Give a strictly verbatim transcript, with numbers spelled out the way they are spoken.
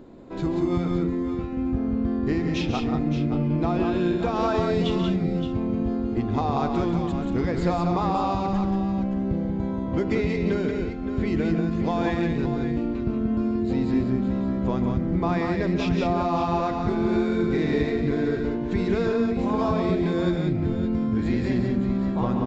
Im Schatten all Deichen, in Hart und Resermat, begegne vielen Freunden, sie sind von meinem Schlag. Begegne vielen Freunden, sie sind von